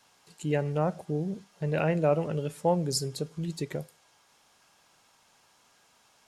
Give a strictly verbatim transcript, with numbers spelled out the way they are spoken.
Giannakou eine Einladung an reformgesinnte Politiker.